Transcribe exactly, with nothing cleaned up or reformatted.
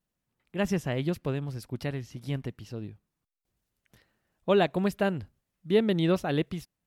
Gracias a ellos podemos escuchar el siguiente episodio. Hola, ¿cómo están? Bienvenidos al episodio